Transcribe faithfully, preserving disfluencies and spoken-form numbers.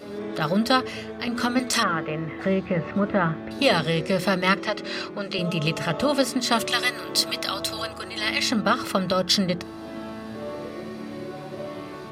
Darunter ein Kommentar, den Rilkes Mutter Pia Rilke vermerkt hat und den die Literaturwissenschaftlerin und Mitautorin Gunilla Eschenbach vom Deutschen Literatur